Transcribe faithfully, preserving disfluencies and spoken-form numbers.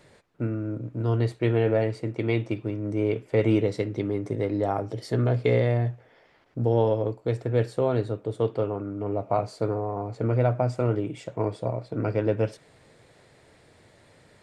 mh, non esprimere bene i sentimenti, quindi ferire i sentimenti degli altri. Sembra che boh, queste persone sotto sotto non, non la passano, sembra che la passano liscia, non lo so, sembra che le persone